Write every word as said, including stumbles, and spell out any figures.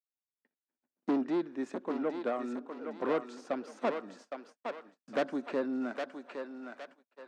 Indeed, the second Indeed, lockdown the second brought some sadness that we can that we can